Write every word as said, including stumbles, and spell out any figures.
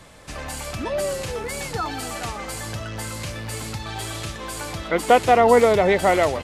Muy lindo. El tátarabuelo de las viejas del agua.